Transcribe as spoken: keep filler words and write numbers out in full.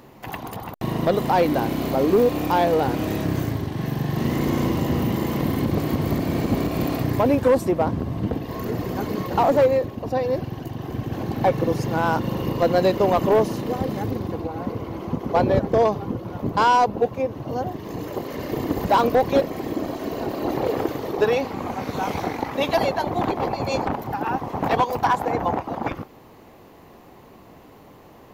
Balut Island, Balut Island. Maning cruise, di ba? Ah, usay ini, usay ini. Ay, cruise nga. Banda nito nga cruise. Banda nito. Ah, bukid. Ano? Daang bukid. Dari? Di ka rin, daang bukid. Ini. Taas? Ay, bagong taas na eh, bagong bukid.